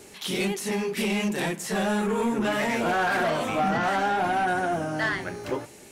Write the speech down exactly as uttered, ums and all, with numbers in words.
คิดถึงเพียงแต่เธอรู้ไหม